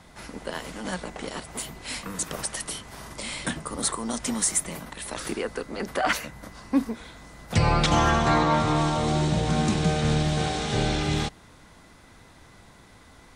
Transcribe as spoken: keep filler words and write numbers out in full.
Dai, non arrabbiarti. Spostati. Conosco un ottimo sistema per farti riaddormentare.